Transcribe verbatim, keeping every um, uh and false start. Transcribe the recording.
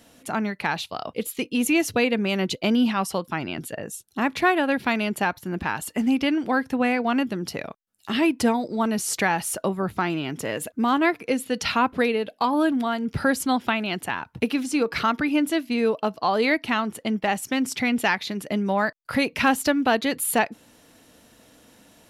on your cash flow. It's the easiest way to manage any household finances. I've tried other finance apps in the past, and they didn't work the way I wanted them to. I don't want to stress over finances. Monarch is the top-rated all-in-one personal finance app. It gives you a comprehensive view of all your accounts, investments, transactions, and more. Create custom budgets set